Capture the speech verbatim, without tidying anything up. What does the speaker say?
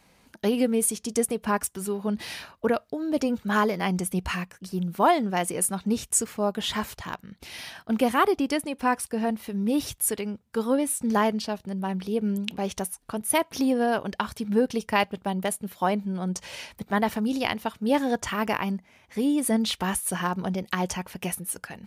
regelmäßig die Disney-Parks besuchen oder unbedingt mal in einen Disney-Park gehen wollen, weil sie es noch nicht zuvor geschafft haben. Und gerade die Disney-Parks gehören für mich zu den größten Leidenschaften in meinem Leben, weil ich das Konzept liebe und auch die Möglichkeit, mit meinen besten Freunden und mit meiner Familie einfach mehrere Tage einen riesen Spaß zu haben und den Alltag vergessen zu können.